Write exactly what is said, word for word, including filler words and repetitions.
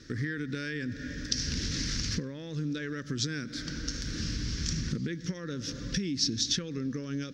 are here today and for all whom they represent. A big part of peace is children growing up